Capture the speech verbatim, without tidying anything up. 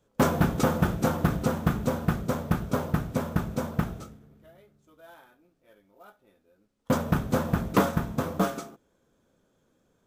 Okay, so then, adding the left hand in.